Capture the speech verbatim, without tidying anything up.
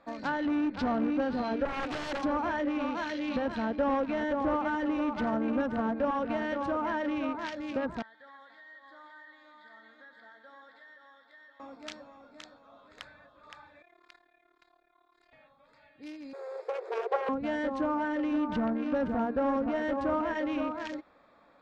علی جان به فدای تو علی، به فدای تو علی جان، به فدای تو علی، به فدای تو علی جان، به فدای تو علی.